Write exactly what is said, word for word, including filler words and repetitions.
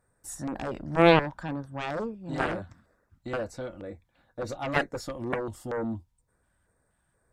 in a raw kind of way, you yeah. know? Yeah, totally. There's, I like the sort of long form